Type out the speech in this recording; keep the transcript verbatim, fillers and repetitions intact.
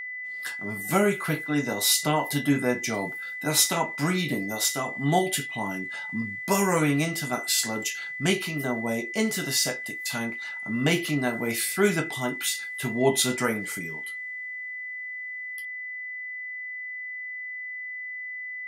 And very quickly they'll start to do their job. They'll start breeding, they'll start multiplying and burrowing into that sludge, making their way into the septic tank and making their way through the pipes towards the drain field.